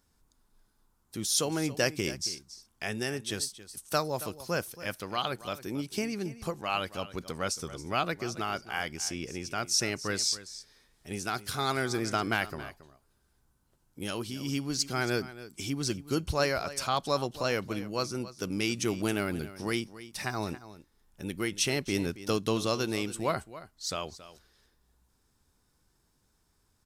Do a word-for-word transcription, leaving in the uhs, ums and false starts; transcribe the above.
through so many so decades, decades, and then and it just, then it just fell off fell a cliff, cliff after Roddick left. And you can't even put Roddick up with the rest of them. Roddick is not Agassi, and he's not Sampras, and he's not Connors, and he's not McEnroe. You know, he, he was kind of, he was a good player, a top-level player, but he wasn't the major winner and the great talent and the great champion that th those other names were. So